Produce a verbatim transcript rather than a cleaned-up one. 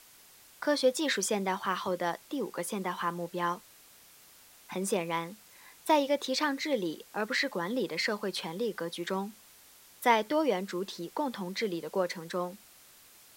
科学技术现代化后的第五个现代化目标。很显然，在一个提倡治理而不是管理的社会权力格局中，在多元主体共同治理的过程中，